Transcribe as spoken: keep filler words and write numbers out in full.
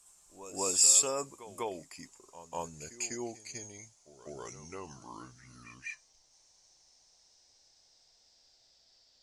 was sub-goalkeeper on the Kilkenny for a number of years.